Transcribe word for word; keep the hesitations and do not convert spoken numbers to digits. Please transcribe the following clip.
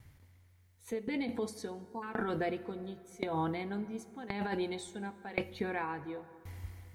Sebbene fosse un carro da ricognizione, non disponeva di nessun apparecchio radio.